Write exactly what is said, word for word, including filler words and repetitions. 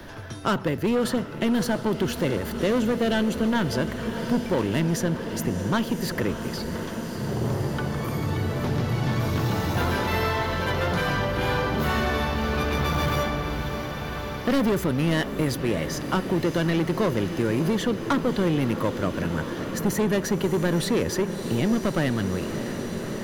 Απεβίωσε ένας από τους τελευταίους βετεράνους των Άντζακ που πολέμησαν στη μάχη της Κρήτης. Ραδιοφωνία ες μπι ες. Ακούτε το αναλυτικό δελτίο ειδήσεων από το ελληνικό πρόγραμμα. Στη σύνταξη και την παρουσίαση η Έμμα Παπαεμμανουήλ.